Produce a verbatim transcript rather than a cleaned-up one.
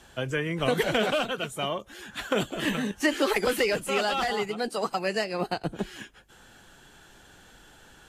梁振英講嘅特首，即係都係嗰四個字啦，睇下你點樣組合嘅啫咁啊。